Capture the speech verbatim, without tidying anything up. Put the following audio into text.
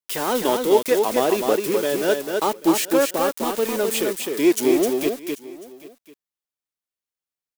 ખ્યાલ નહોતો કે અમારી બધી મહેનત આ પુષ્કળ પાકમાં પરિણમશે. તે જોવું કે